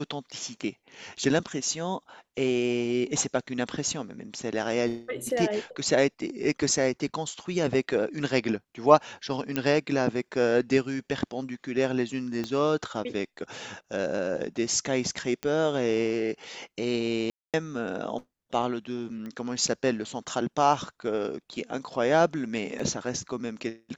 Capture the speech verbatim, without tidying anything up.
authenticité. J'ai l'impression, et, et c'est pas qu'une impression, mais même c'est la Oui, c'est la réalité, réalité. que ça a été, que ça a été construit avec euh, une règle, tu vois, genre une règle avec euh, des rues perpendiculaires les unes des autres, Oui, avec euh, des skyscrapers et, et même euh, on parle de, hum, comment il s'appelle, le Central Park, euh, qui est incroyable, mais ça reste quand même quelque